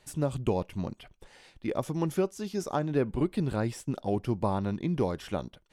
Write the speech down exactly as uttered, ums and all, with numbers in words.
nach Dortmund. Die A fünfundvierzig ist eine der brückenreichsten Autobahnen in Deutschland.